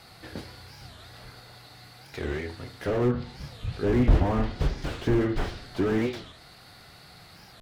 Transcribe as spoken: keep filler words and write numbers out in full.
Carry my color. Ready? One, two, three.